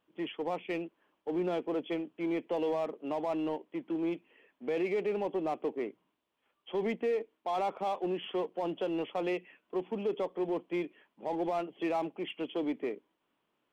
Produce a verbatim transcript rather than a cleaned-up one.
শোভা সেন অভিনয় করেছেন টিনের তলোয়ার, নবান্ন, তিতুমির, ব্যারিগেডের মতো নাটকে। ছবিতে পা রাখা উনিশশো পঞ্চান্ন সালে প্রফুল্ল চক্রবর্তীর ভগবান শ্রীরামকৃষ্ণ ছবিতে।